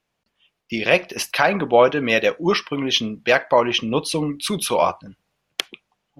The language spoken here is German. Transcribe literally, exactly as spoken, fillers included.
Direkt ist kein Gebäude mehr der ursprünglichen bergbaulichen Nutzung zuzuordnen.